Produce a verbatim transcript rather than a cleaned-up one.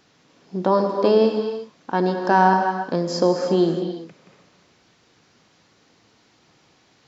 Dante, Anika, and Sophie.